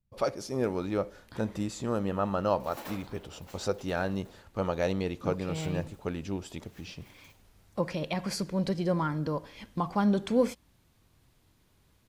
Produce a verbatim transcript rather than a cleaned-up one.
papà che si nervosiva tantissimo e mia mamma no, ma ti ripeto, sono passati anni, poi magari i miei ricordi non sono Ok. neanche quelli giusti, capisci? Ok, e a questo punto ti domando, ma quando tuo